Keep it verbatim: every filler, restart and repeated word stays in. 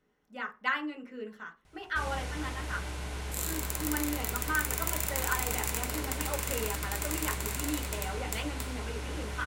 อยากได้เงินคืนค่ะไม่เอาอะไรทั้งนั้นนะคะคือมันเหนื่อยมากๆแล้วก็มาเจออะไรแบบนี้คือมันไม่โอเคอะค่ะแล้วก็ไม่อยากอยู่ที่นี่แล้วอยากได้เงินคืนอยากไปอยู่ที่อื่นค่ะ